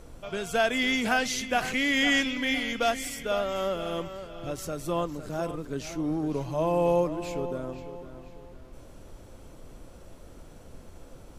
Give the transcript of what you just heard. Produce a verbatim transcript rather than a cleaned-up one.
به ذریحش دخیل میبستم، پس از آن غرق شور و حال شدم.